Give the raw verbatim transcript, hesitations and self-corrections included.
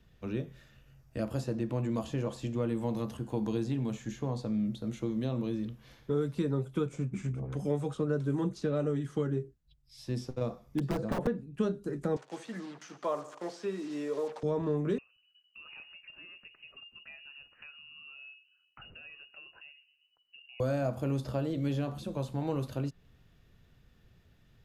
Et après, ça dépend du marché. Genre, si je dois aller vendre un truc au Brésil, moi, je suis chaud. Hein, ça me ça me chauffe bien, le Brésil. Ok, donc toi, tu, tu, pour, en fonction de la demande, tu iras là où il faut aller. C'est ça. Et parce qu'en fait, toi, tu as un profil où tu parles français et couramment anglais. Ouais, après l'Australie. Mais j'ai l'impression qu'en ce moment, l'Australie...